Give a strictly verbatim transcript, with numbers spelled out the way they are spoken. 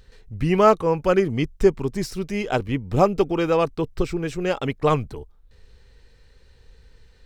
বীমা কোম্পানির মিথ্যে প্রতিশ্রুতি আর বিভ্রান্ত করে দেওয়ার তথ্য শুনে শুনে আমি ক্লান্ত।